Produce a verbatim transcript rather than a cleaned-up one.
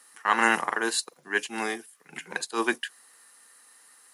Prominent artist originally from Drysdale, Victoria.